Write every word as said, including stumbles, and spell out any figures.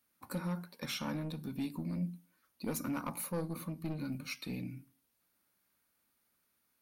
Abgehakt erscheinende Bewegungen, die aus einer Abfolge von Bildern bestehen.